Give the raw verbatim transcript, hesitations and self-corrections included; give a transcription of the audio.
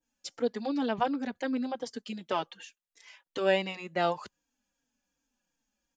προτιμούν να λαμβάνουν γραπτά μηνύματα στο κινητό τους. Το ενενήντα οκτώ